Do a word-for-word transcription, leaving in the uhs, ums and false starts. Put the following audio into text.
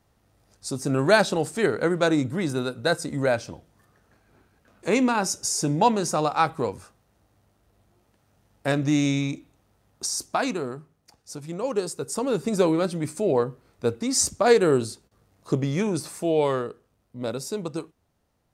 So it's an irrational fear. Everybody agrees that that's irrational. Eimas simomis ala akrov. And the spider, so if you notice that some of the things that we mentioned before, that these spiders could be used for medicine, but the